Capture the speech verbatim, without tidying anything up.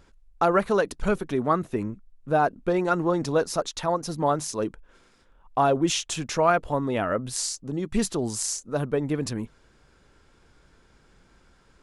I recollect perfectly one thing, that, being unwilling to let such talents as mine sleep, I wished to try upon the Arabs the new pistols that had been given to me.